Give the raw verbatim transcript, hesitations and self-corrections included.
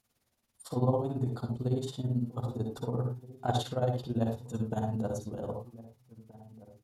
Following the completion of the tour, Ashrak left the band as well.